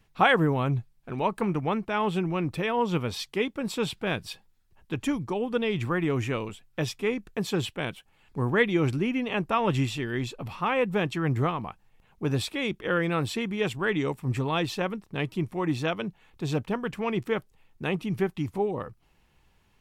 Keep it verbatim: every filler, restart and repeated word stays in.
Hi, everyone, and welcome to one thousand one Tales of Escape and Suspense, the two Golden Age radio shows, Escape and Suspense, were radio's leading anthology series of high adventure and drama, with Escape airing on C B S Radio from July seventh, nineteen forty-seven to September twenty-fifth, nineteen fifty-four.